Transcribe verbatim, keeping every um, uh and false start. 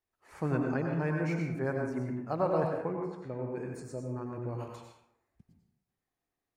Von den Einheimischen werden sie mit allerlei Volksglaube in Zusammenhang gebracht.